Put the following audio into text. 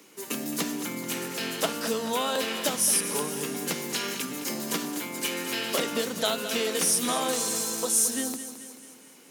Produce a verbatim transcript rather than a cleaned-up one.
Покрывает тоской, по берданке лесной, по свинку.